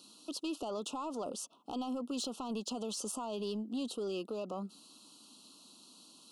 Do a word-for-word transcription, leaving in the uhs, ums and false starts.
to be fellow travelers, and I hope we shall find each other's society mutually agreeable.